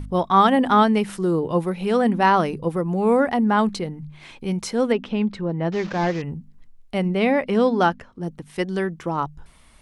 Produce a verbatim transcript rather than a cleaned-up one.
Well, on and on they flew, over hill and valley, over moor and mountain, until they came to another garden, and there ill luck let the fiddler drop.